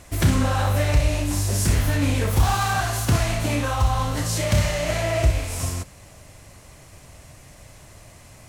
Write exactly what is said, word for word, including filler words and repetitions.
Through my veins, a symphony of hearts breaking on the chains.